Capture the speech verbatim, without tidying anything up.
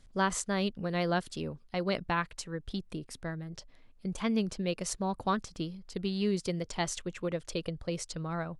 Last night, when I left you, I went back to repeat the experiment, intending to make a small quantity to be used in the test which would have taken place tomorrow.